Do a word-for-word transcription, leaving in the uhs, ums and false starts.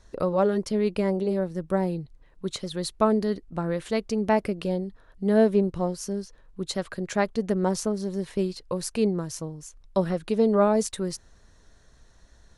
a voluntary ganglia of the brain, which has responded by reflecting back again nerve impulses which have contracted the muscles of the feet or skin muscles, or have given rise to a